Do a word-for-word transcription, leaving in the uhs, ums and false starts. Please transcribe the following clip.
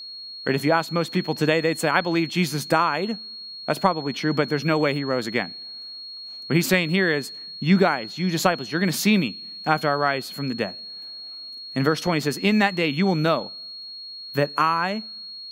Right? If you ask most people today, they'd say, I believe Jesus died. That's probably true, but there's no way he rose again. What he's saying here is, you guys, you disciples, you're going to see me after I rise from the dead. In verse twenty, he says, in that day you will know that I